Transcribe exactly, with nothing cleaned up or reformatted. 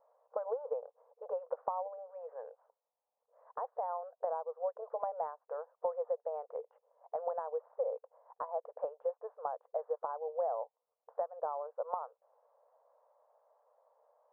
For leaving, he gave the following reasons. I found that I was working for my master for his advantage, and when I was sick, I had to pay just as much as if I were well, seven dollars a month.